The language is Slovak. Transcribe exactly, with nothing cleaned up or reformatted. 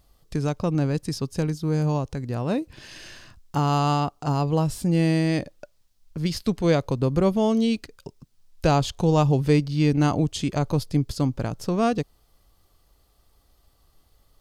tie základné veci, socializuje ho a tak ďalej. A, a vlastne vystupuje ako dobrovoľník, tá škola ho vedie, naučí, ako s tým psom pracovať.